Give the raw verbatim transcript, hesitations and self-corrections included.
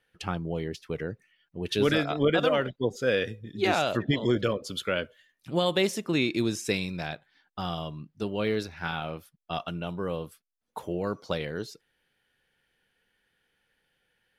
Time Warriors Twitter, which is what did, uh, what did the article say? Yeah, just for people well, who don't subscribe. Well, basically, it was saying that um, the Warriors have uh, a number of core players.